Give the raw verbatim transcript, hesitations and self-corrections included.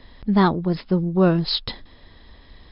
That was the worst.